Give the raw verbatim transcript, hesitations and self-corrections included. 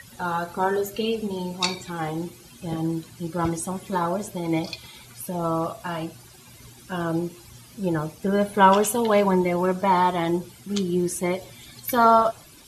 uh, Carlos gave me one time, and he brought me some flowers in it. So I, um, you know, threw the flowers away when they were bad and reuse it. So